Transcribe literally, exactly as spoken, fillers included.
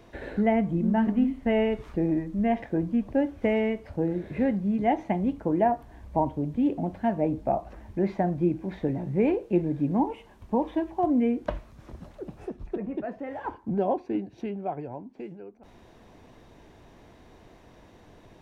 Lundi, mardi, fête, mercredi peut-être, jeudi, la Saint-Nicolas, vendredi, on ne travaille pas. Le samedi, pour se laver, et le dimanche, pour se promener. Tu ne dis pas celle-là? Non, c'est une, c'est une variante, c'est une autre.